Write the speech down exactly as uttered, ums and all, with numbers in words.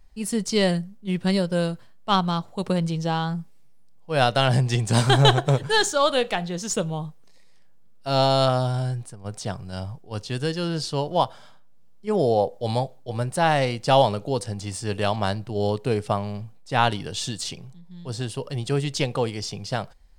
第一次见女朋友的爸妈会不会很紧张？会啊，当然很紧张。那时候的感觉是什么？呃，怎么讲呢？我觉得就是说，哇，因为我我们我们在交往的过程，其实聊蛮多对方家里的事情，嗯、或是说，你就会去建构一个形象。